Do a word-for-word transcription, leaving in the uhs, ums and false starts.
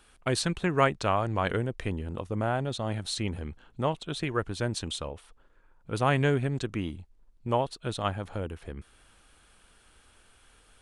I simply write down my own opinion of the man as I have seen him, not as he represents himself, as I know him to be, not as I have heard of him.